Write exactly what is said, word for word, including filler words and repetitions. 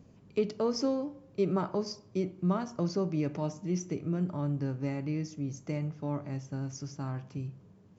It also it must also, it must also be a positive statement on the values we stand for as a society.